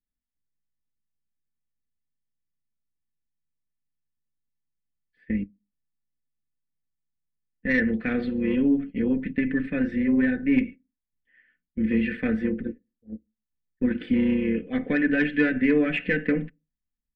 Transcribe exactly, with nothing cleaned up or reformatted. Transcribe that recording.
Sim. É, no caso eu, eu optei por fazer o E A D em vez de fazer o presencial, porque a qualidade do E A D eu acho que é até um